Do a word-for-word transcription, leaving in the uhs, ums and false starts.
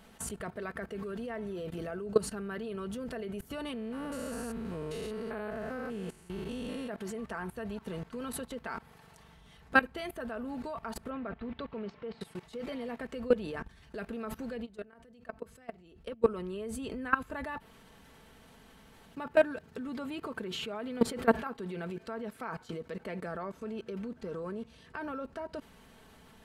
per la categoria allievi, la Lugo San Marino, giunta all'edizione in rappresentanza di trentuno società. Partenza da Lugo a sprombattuto come spesso succede nella categoria. La prima fuga di giornata di Capoferri e Bolognesi naufraga, ma per Ludovico Crescioli non si è trattato di una vittoria facile, perché Garofoli e Butteroni hanno lottato